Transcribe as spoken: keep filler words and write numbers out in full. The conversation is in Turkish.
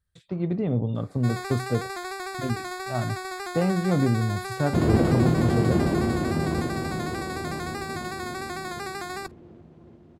çeşitli gibi değil mi bunlar? Fındık, fıstık, ceviz. Yani benziyor birbirine. Sertifika kabul şeyler.